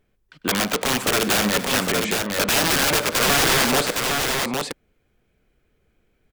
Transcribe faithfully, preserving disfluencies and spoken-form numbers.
لما تكون فريق جامعي فدائما هدفك هو موسم موسم